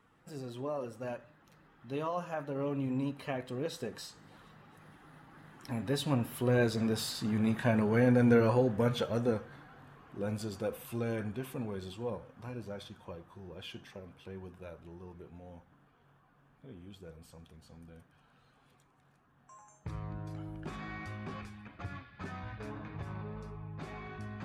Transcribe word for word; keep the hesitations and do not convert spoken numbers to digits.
as well is that they all have their own unique characteristics. And this one flares in this unique kind of way, and then there are a whole bunch of other lenses that flare in different ways as well. That is actually quite cool. I should try and play with that a little bit more. I'm gonna use that in something someday.